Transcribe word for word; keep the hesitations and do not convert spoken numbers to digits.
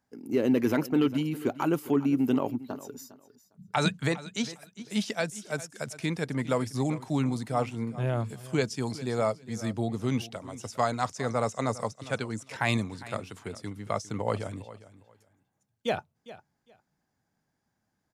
ja, in der Gesangsmelodie für alle Vorliebenden auch ein Platz ist. Also wenn ich, ich als, als, als Kind hätte mir, glaube ich, so einen coolen musikalischen ja. Früherziehungslehrer wie Sebo gewünscht damals. Das war in den achtzigern, sah das anders aus. Ich hatte übrigens keine musikalische Früherziehung. Wie war es denn bei euch eigentlich? Ja.